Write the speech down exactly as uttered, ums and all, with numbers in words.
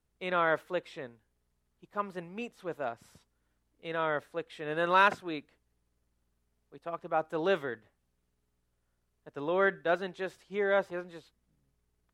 in our affliction. He comes and meets with us in our affliction. And then last week, we talked about delivered. That the Lord doesn't just hear us, He doesn't just